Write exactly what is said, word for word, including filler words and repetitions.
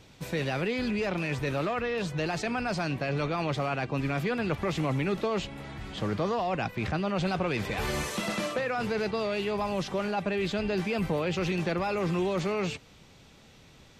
doce de abril, viernes de Dolores de la Semana Santa, es lo que vamos a hablar a continuación en los próximos minutos, sobre todo ahora, fijándonos en la provincia. Pero antes de todo ello, vamos con la previsión del tiempo, esos intervalos nubosos